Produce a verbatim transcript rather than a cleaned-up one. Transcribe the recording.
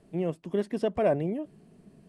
Niños, ¿tú crees que sea para niños?